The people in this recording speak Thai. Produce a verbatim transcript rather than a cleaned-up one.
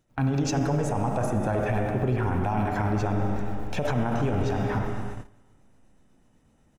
อันนี้ดิฉันก็ไม่สามารถตัดสินใจแทนผู้บริหารได้นะคะดิฉันแค่ทำหน้าที่ของดิฉันครับ